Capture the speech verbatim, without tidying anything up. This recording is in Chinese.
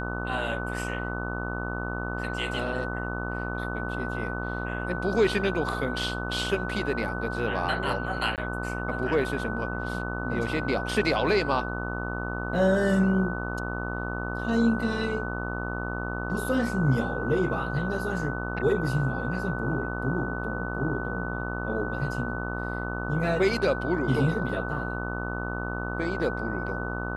呃，不是，很接近了，呃、很接近。哎、嗯，不会是那种很生僻的两个字吧？那那那当然不是。它不会是什么？有些鸟是鸟类吗？嗯，它应该不算是鸟类吧？它应该算是，我也不清楚，应该算哺乳哺乳动物，哺乳动物吧？哦，我不太清楚。应该飞的哺乳动物，体型是比较大的。飞的哺乳动物。